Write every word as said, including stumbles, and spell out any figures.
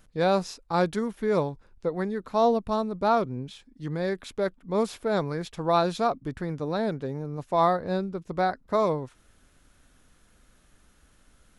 Yes, I do feel that when you call upon the Bowdens, you may expect most families to rise up between the landing and the far end of the back cove.